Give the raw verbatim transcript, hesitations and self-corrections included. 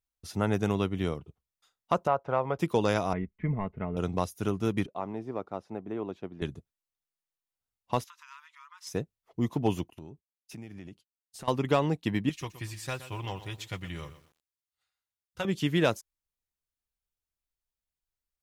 neden olabiliyordu. Hatta travmatik olaya ait tüm hatıraların bastırıldığı bir amnezi vakasına bile yol açabilirdi. Hasta tedavi görmezse uyku bozukluğu, sinirlilik, saldırganlık gibi birçok fiziksel sorun ortaya çıkabiliyor. Tabii ki Vilat